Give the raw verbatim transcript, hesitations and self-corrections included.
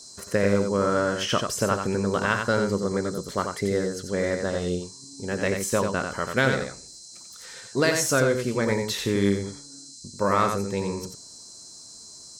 There were shops set up in the middle of Athens or the middle of the Plataeas where they, you know, they sell that paraphernalia. Less so if you went into bras and things.